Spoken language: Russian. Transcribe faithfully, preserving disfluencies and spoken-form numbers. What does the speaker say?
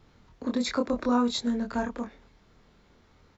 удочка поплавочная на карпа